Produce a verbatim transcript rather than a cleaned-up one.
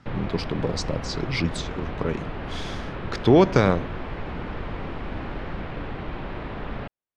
не то чтобы остаться жить в Украине. Кто-то